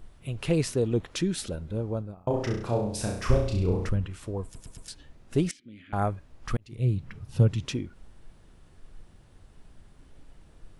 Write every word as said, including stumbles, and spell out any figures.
in case they look too slender when the outer columns have twenty or twenty-four fifths. These may have twenty-eight or thirty-two.